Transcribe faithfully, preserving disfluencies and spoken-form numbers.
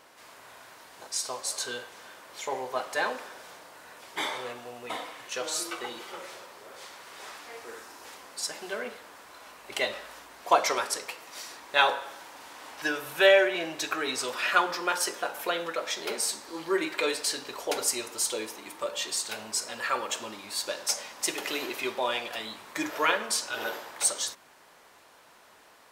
That starts to throttle that down, and then when we adjust the secondary, again, quite dramatic. Now, the varying degrees of how dramatic that flame reduction is really goes to the quality of the stove that you've purchased and, and how much money you've spent. Typically, if you're buying a good brand, uh, such as